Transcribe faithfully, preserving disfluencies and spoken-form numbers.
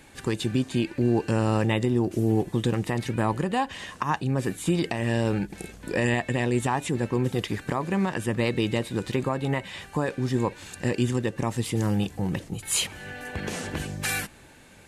koji će biti u e, nedelju u Kulturnom centru Beograda, a ima za cilj e, re, realizaciju dakle, umetničkih programa za bebe i decu do tri godine koje uživo e, izvode profesionalni umetnici.